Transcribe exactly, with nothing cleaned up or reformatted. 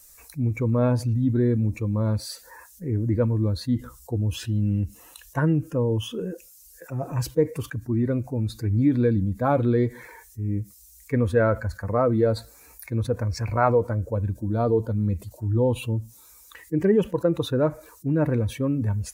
mucho más libre, mucho más, eh, digámoslo así, como sin tantos eh, aspectos que pudieran constreñirle, limitarle, eh, que no sea cascarrabias, que no sea tan cerrado, tan cuadriculado, tan meticuloso. Entre ellos, por tanto, se da una relación de amistad.